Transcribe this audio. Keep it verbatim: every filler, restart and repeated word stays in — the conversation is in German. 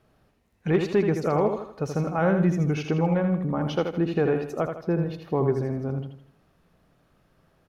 Richtig ist auch, dass in allen diesen Bestimmungen gemeinschaftliche Rechtsakte nicht vorgesehen sind.